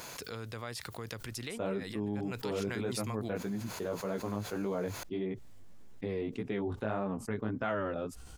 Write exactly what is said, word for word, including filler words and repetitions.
давать какое-то определение. Ya, no, точно не смогу. Ni siquiera para conocer lugares que, eh, que te gusta frecuentar, ¿verdad?